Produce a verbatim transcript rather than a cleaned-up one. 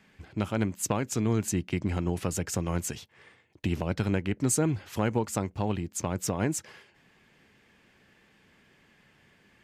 nach einem zwei zu null Sieg gegen Hannover sechsundneunzig. Die weiteren Ergebnisse: Freiburg Sankt Pauli zwei zu eins,